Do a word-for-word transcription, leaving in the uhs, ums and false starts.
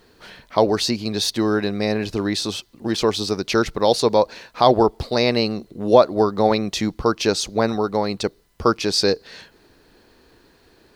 how we're seeking to steward and manage the resource, resources of the church, but also about how we're planning what we're going to purchase, when we're going to purchase it,